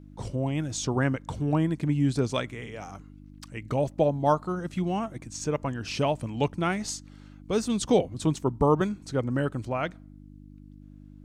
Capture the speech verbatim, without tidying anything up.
coin, a ceramic coin. It can be used as like a uh, a golf ball marker if you want. It could sit up on your shelf and look nice. But this one's cool. This one's for bourbon. It's got an American flag.